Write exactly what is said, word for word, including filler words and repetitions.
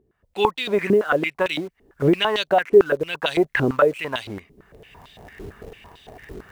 कोटी विघ्ने आली तरी विनायकाचे लग्न काही थांबायचे नाही.